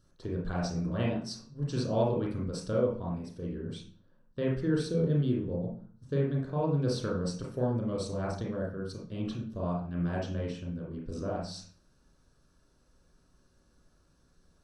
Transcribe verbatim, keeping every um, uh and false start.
To the passing glance, which is all that we can bestow upon these figures, they appear so immutable that they have been called into service to form the most lasting records of ancient thought and imagination that we possess.